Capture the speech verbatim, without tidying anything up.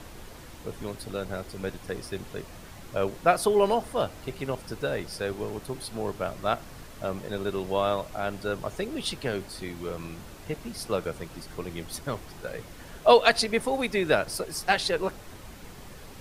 or if you want to learn how to meditate simply. Uh, that's all on offer, kicking off today. So we'll, we'll talk some more about that um, in a little while. And um, I think we should go to um, Hippie Slug, I think he's calling himself today. Oh, actually, before we do that, so it's actually, look,